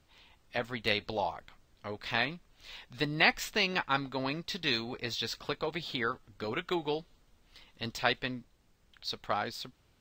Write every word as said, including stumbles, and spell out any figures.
everyday blog. Okay? The next thing I'm going to do is just click over here, go to Google, and type in, surprise,